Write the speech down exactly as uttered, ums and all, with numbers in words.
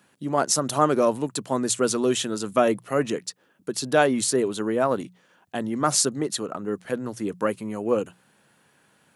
You might some time ago have looked upon this resolution as a vague project, but today you see it was a reality, and you must submit to it under a penalty of breaking your word.